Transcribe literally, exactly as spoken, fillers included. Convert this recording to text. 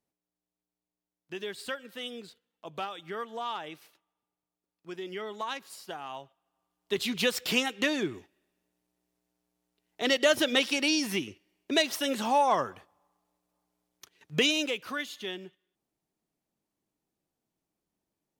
That there's certain things about your life, within your lifestyle, that you just can't do. And it doesn't make it easy. It makes things hard. Being a Christian